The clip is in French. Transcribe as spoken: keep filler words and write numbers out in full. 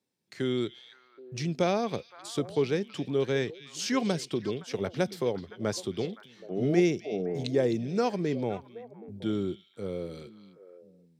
que, d'une part, ce projet tournerait sur Mastodon, sur la plateforme Mastodon, mais il y a énormément de, heu